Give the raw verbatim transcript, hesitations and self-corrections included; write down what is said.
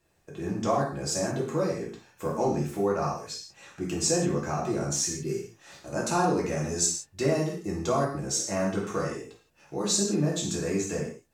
in darkness and depraved for only four dollars. We can send you a copy on C D. Now that title again is Dead in Darkness and Depraved. Or simply mention today's date.